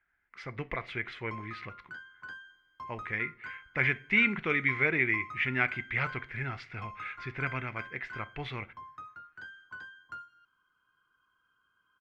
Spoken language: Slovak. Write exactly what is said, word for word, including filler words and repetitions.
sa dopracuje k svojmu výsledku. OK? Takže tým, ktorí by verili, že nejaký piatok trinásteho si treba dávať extra pozor,